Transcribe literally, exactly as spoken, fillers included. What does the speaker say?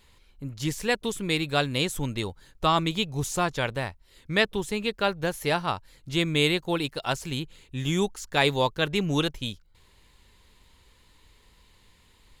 जिसलै तुस मेरी गल्ल नेईं सुनदे ओ तां मिगी गुस्सा चढ़दा ऐ। में तुसें गी कल्ल दस्सेआ हा जे मेरे कोल इक असली ल्यूक स्काईवॉकर दी मूरत ही।